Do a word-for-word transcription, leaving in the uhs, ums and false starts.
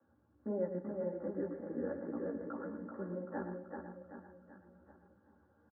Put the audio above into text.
Niin ja sitten se, että yksi lyö, lyö kahden, kun niitä